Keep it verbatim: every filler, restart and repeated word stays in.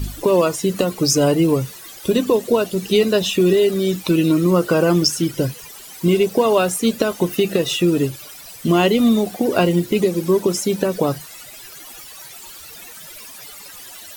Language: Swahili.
kwa wa sita kuzaliwa. Tulipokuwa tukienda shuleni tulinunua kalamu sita. Nilikuwa wa sita kufika shule. Mwalimu mkuu alinipiga viboko sita kwa